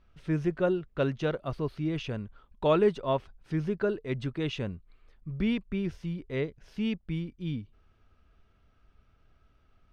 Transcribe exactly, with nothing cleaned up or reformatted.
physical culture association college of physical education B P C A C P E